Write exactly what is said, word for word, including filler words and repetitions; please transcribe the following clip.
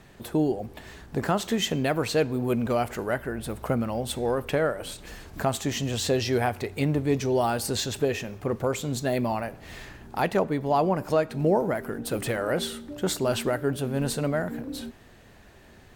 tool. The Constitution never said we wouldn't go after records of criminals or of terrorists. The Constitution just says you have to individualize the suspicion, put a person's name on it. I tell people I want to collect more records of terrorists, just less records of innocent Americans.